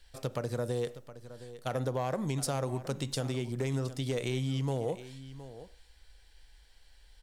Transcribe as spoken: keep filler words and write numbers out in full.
கடந்த வாரம் மின்சார உற்பத்தி சந்தையை இடைநிறுத்திய ஏஇமோ